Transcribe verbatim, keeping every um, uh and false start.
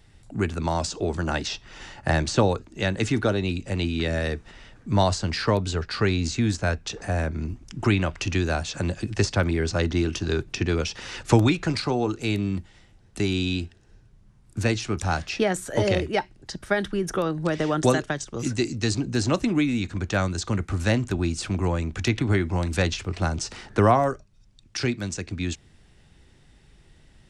rid of the moss overnight. Um, so, and if you've got any any uh, moss on shrubs or trees, use that um, Green Up to do that. And this time of year is ideal to do, to do it. For weed control in the vegetable patch. Yes, okay. uh, yeah, to prevent weeds growing where they want well, to set vegetables. Th- there's there's nothing really you can put down that's going to prevent the weeds from growing, particularly where you're growing vegetable plants. There are treatments that can be used